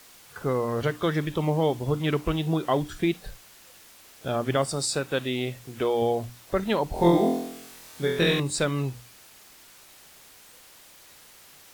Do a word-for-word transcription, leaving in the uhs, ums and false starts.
řekl, že by to mohlo hodně doplnit můj outfit. Vydal jsem se tedy do prvního obchodu, ve kterém jsem